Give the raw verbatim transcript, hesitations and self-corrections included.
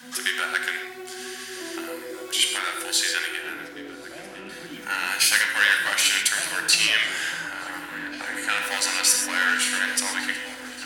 to be back and uh, just play that full season again. Uh, second part of your question in terms of our team, uh, it kind of falls on us, the players, right? It's all we can